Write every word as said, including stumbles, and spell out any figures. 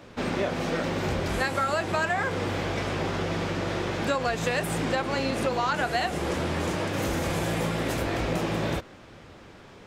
Yeah, sure. That garlic butter, delicious. Definitely used a lot of it.